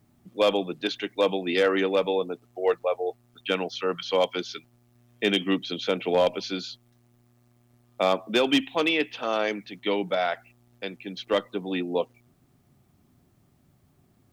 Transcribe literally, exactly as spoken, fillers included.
level, the district level, the area level, and at the board level, the general service office and intergroups and central offices. Uh, there'll be plenty of time to go back and constructively look